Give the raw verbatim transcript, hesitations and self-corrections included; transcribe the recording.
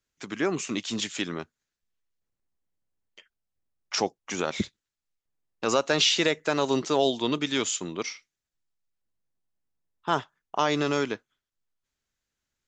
Biliyor musun ikinci filmi? Çok güzel. Ya zaten Shrek'ten alıntı olduğunu biliyorsundur. Ha, aynen öyle.